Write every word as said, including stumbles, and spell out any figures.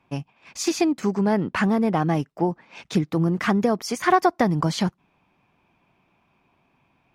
시신 두 구만 방 안에 남아있고 길동은 간데없이 사라졌다는 것이었다.